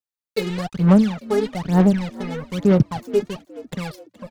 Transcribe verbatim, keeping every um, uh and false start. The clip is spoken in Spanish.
El matrimonio fue enterrado en el cementerio Pacific Crest.